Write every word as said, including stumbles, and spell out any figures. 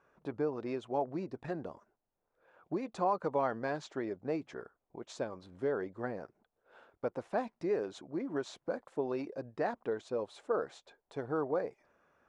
Stability is what we depend on. We talk of our mastery of nature, which sounds very grand. But the fact is, we respectfully adapt ourselves first to her way.